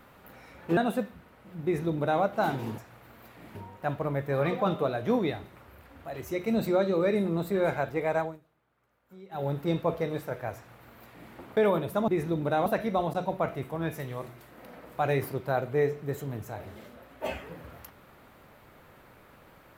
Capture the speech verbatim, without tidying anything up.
Ya no se vislumbraba tan, tan prometedor en cuanto a la lluvia. Parecía que nos iba a llover y no nos iba a dejar llegar a buen, a buen tiempo aquí a nuestra casa. Pero bueno, estamos vislumbrados aquí, vamos a compartir con el Señor para disfrutar de, de su mensaje.